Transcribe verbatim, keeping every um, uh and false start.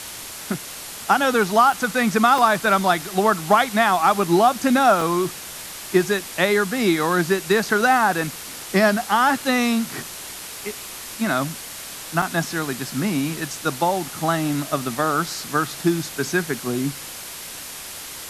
I know there's lots of things in my life that I'm like, Lord, right now, I would love to know, is it A or B, or is it this or that? And and I think, it, you know, not necessarily just me, it's the bold claim of the verse, verse two specifically.